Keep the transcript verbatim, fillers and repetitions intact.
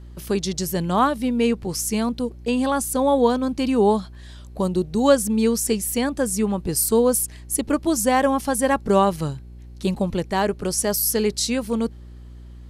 foi de dezenove vírgula cinco por cento em relação ao ano anterior, quando duas mil seiscentas e uma pessoas se propuseram a fazer a prova. Quem completar o processo seletivo no